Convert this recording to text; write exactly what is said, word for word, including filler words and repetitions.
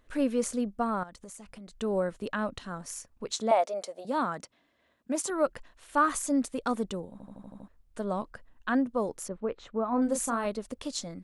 previously barred the second door of the outhouse, which led into the yard, Mister Rook fastened the other door, the lock and bolts of which were on the side of the kitchen,